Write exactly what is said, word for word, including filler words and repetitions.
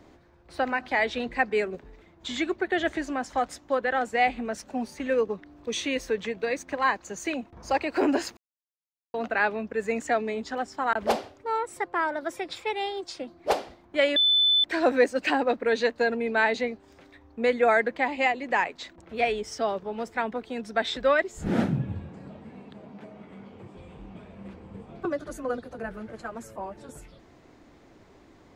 sua maquiagem e cabelo. Te digo porque eu já fiz umas fotos poderosérrimas com cílio postiço de dois quilates, assim. Só que quando as encontravam presencialmente, elas falavam: nossa, Paula, você é diferente. E aí, talvez eu tava projetando uma imagem melhor do que a realidade. E é isso, ó. Vou mostrar um pouquinho dos bastidores. No momento eu tô simulando que eu tô gravando pra tirar umas fotos.